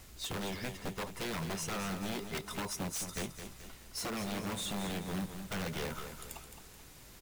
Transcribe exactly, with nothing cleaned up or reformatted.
Sur les juifs déportés en Bessarabie et Transnistrie, seuls environ survivront à la guerre.